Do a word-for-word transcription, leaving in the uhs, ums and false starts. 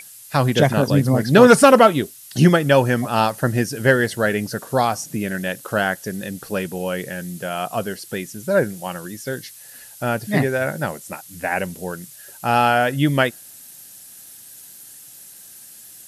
how he does Jeff not like sports. No, that's not about you. You might know him uh, from his various writings across the internet, Cracked and, and Playboy and uh, other spaces that I didn't want to research uh, to figure yeah. that out. No, it's not that important. Uh, you might